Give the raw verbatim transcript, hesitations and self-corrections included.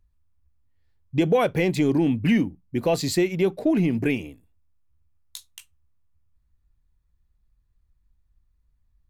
The boy paint him room blue because he say it dey cool him brain.